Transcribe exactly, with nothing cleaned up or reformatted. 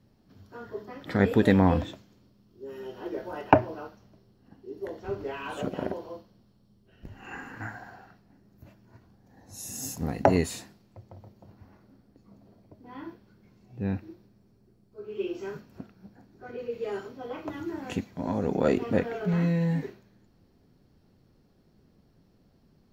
Try put them on. So, it's like this. Yeah. Keep all the way back here.